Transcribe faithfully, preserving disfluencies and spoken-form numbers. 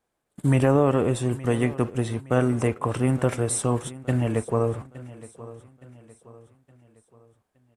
Mirador es el proyecto principal de Corrientes Resources en el Ecuador.